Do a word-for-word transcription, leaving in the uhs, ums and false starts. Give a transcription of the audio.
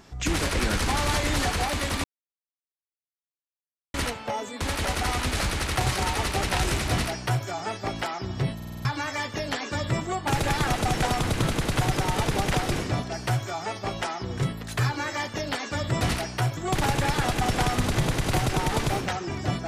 Judah Aaron.